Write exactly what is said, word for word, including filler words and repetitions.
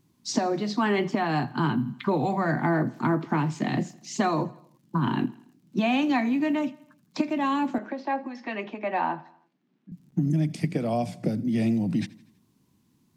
So just wanted to um, go over our, our process. So um, Yang, are you going to kick it off, or Christoph, who's going to kick it off? I'm going to kick it off, but Yang will be